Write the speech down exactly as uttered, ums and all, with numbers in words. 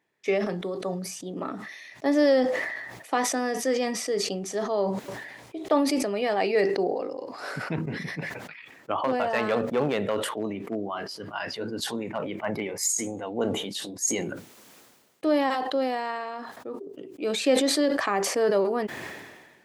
学很多东西嘛。但是发生了这件事情之后，东西怎么越来越多了？然后好像永、啊、永远都处理不完是吧？就是处理到一半就有新的问题出现了。对啊，对啊，有些就是卡车的问题。